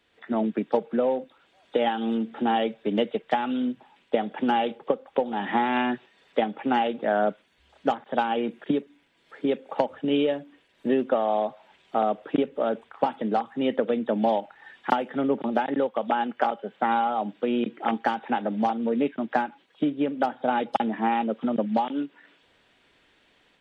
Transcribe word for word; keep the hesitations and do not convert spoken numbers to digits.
ក្នុងពិភពលោកទាំងផ្នែកពាណិជ្ជកម្មទាំងផ្នែកផ្គត់ផ្គង់អាហារទាំងផ្នែកដោះស្រាយភាពភាពខុសគ្នាឬក៏ភាពខ្វះចន្លោះគ្នាទៅវិញទៅមកហើយក្នុងនោះផងដែរលោកក៏បានកោតសរសើរអំពីអង្គការថ្នាក់តំបន់មួយនេះក្នុងការព្យាយាមដោះស្រាយបញ្ហានៅក្នុងតំបន់